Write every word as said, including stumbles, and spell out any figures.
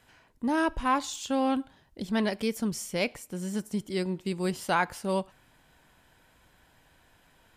Na, passt schon. Ich meine, da geht es um Sex. Das ist jetzt nicht irgendwie, wo ich sage so,